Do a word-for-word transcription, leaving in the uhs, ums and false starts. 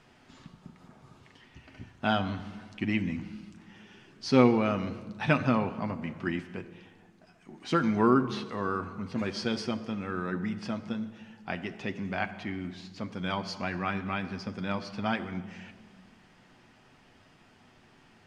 Um, good evening. So um, I don't know, I'm going to be brief, but certain words, or when somebody says something or I read something, I get taken back to something else. My mind reminds me of something else. Tonight when